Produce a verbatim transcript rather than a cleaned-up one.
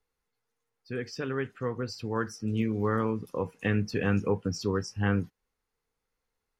To accelerate progress towards the new world of end-to-end open source, hand